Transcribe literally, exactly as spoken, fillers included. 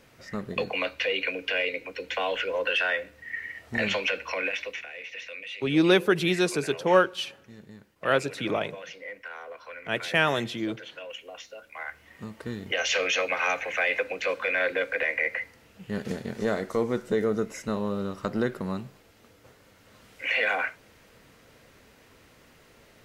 Snap ik. Ook omdat ik twee keer moet trainen. Ik moet om twaalf uur al er zijn. Ja. En soms heb ik gewoon les tot vijf. Dus dan mis ik Will you live for Jesus as a torch ja, ja. or as a tea light? I challenge you. Dat is wel eens lastig, maar okay. ja, sowieso mijn H A V O vijf, dat moet wel kunnen lukken, denk ik. Ja, ja, ja. ja ik hoop het. Ik hoop dat het snel uh, gaat lukken, man. Ja.